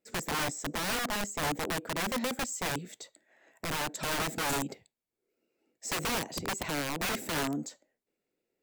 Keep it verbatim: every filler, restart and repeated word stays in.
It was the most sublime blessing that we could ever have received at our time of need. So that is how we found